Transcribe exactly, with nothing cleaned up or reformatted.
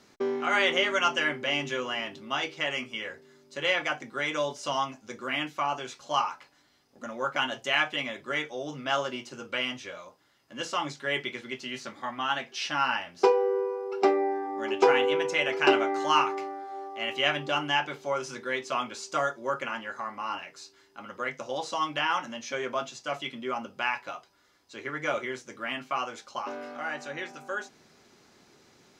Alright, hey everyone out there in Banjo Land, Mike Heading here. Today I've got the great old song, The Grandfather's Clock. We're going to work on adapting a great old melody to the banjo. And this song is great because we get to use some harmonic chimes. We're going to try and imitate a kind of a clock. And if you haven't done that before, this is a great song to start working on your harmonics. I'm going to break the whole song down and then show you a bunch of stuff you can do on the backup. So here we go, here's The Grandfather's Clock. Alright, so here's the first...